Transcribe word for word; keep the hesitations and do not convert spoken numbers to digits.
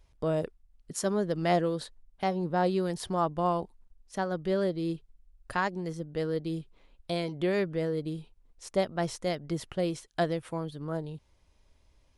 but some of the metals having value in small bulk, salability, cognizability, and durability step by step displaced other forms of money.